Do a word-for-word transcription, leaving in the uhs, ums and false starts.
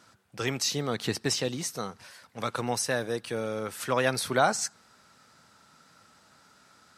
Dream Team qui est spécialiste. On va commencer avec euh, Florian Soulas.